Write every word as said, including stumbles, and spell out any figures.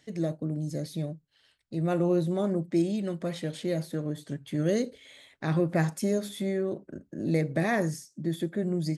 de la colonisation. Et malheureusement, nos pays n'ont pas cherché à se restructurer, à repartir sur les bases de ce que nous